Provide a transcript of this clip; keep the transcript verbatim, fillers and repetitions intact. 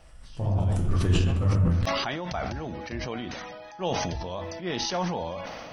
还有百分之五征收率的，若符合月销售额